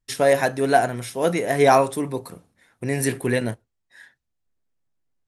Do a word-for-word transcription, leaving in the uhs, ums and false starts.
شويه حد يقول لا انا مش فاضي، هي على طول بكره وننزل كلنا.